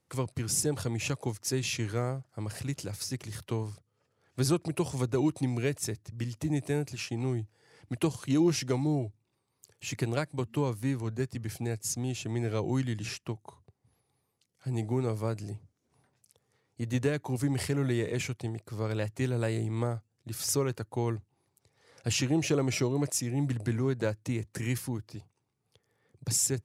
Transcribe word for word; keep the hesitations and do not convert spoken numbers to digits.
כבר פרסם חמישה קובצי שירה המחליט להפסיק לכתוב. וזאת מתוך ודאות נמרצת, בלתי ניתנת לשינוי, מתוך ייאוש גמור, שכן רק באותו אביב הודיתי בפני עצמי שמין ראוי לי לשתוק. הניגון עבד לי. ידידיי הקרובים החלו לייאש אותי מכבר, להטיל עליי אימה, לפסול את הכל. השירים של המשוררים הצעירים בלבלו את דעתי, הטריפו אותי. בסתר